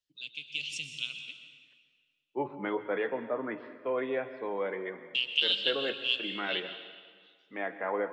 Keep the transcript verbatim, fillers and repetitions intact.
¿La que quieras centrarte? Uf, me gustaría contar una historia sobre tercero de primaria. Me acabo de